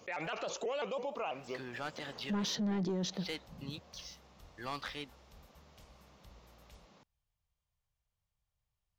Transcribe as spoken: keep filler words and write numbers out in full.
È andato a scuola dopo pranzo. Que j'interdirai cette nuit l'entrée